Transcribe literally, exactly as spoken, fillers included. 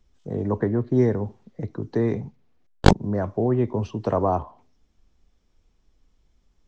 Eh, lo que yo quiero es que usted me apoye con su trabajo.